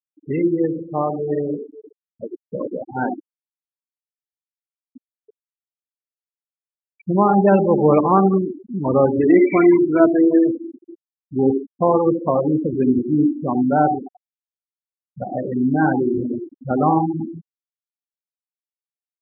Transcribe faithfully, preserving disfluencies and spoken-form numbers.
This probably شما اگر به قرآن مراجعه کنید و به گفتار و تاریخ زندگی پیامبر و ائمه علیهم السلام